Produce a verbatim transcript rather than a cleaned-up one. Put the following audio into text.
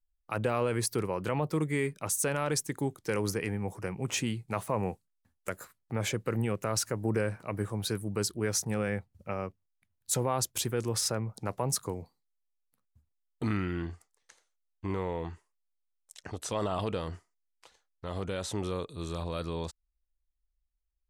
A dále vystudoval dramaturgii a scénáristiku, kterou zde i mimochodem učí na FAMu. Tak naše první otázka bude, abychom si vůbec ujasnili, co vás přivedlo sem na Panskou? Hmm, no, docela náhoda. Náhoda, já jsem za, zahlédl